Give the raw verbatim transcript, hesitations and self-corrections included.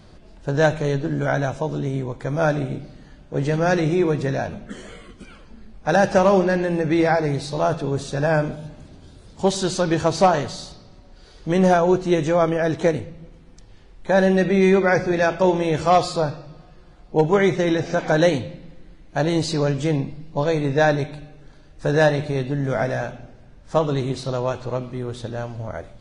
فذاك يدل على فضله وكماله وجماله وجلاله. ألا ترون أن النبي عليه الصلاة والسلام خصص بخصائص، منها أوتي جوامع الكلم. كان النبي يبعث إلى قومه خاصة، وبعث إلى الثقلين الإنس والجن وغير ذلك، فذلك يدل على فضله صلوات ربي وسلامه عليه.